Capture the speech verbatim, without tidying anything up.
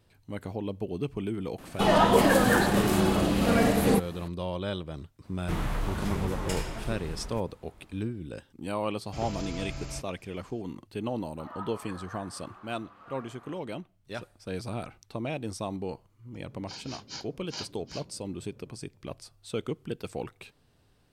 Man verkar hålla både på Luleå och Färjestad. Söder om Dalälven. Men man kan man hålla på Färjestad och Luleå. Ja, eller så har man ingen riktigt stark relation till någon av dem. Och då finns ju chansen. Men radiopsykologen ja. säger så här. Ta med din sambo mer på matcherna. Gå på lite ståplats om du sitter på sittplats. Sök upp lite folk.